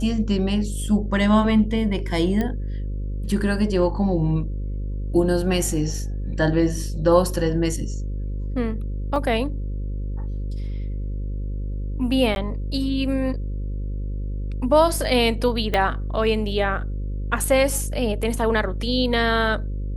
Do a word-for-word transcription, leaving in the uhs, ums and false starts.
y sentirme supremamente decaída, yo creo que llevo como un- unos meses, tal vez dos, tres meses. Mm, ok, bien. ¿Y mm, vos eh, en tu vida hoy en día haces, eh, tenés alguna rutina?